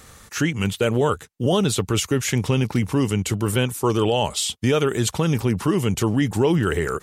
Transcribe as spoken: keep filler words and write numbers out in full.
Treatments that work. One is a prescription clinically proven to prevent further loss. The other is clinically proven to regrow your hair